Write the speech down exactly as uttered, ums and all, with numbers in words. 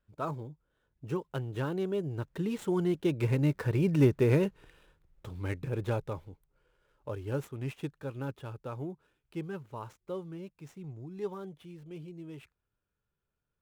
जानता हूँ जो अनजाने में नकली सोने के गहने खरीद लेते हैं तो मैं डर जाता हूँ और यह सुनिश्चित करना चाहता हूँ कि मैं वास्तव में किसी मूल्यवान चीज़ में ही निवेश